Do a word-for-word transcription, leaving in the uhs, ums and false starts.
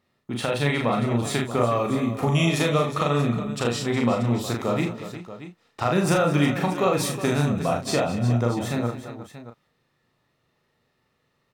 자신에게 맞는 옷 색깔이 본인이 생각하는 자신에게 맞는 옷 색깔이 다른 사람들이 평가했을 때는 맞지 않는다고 생각.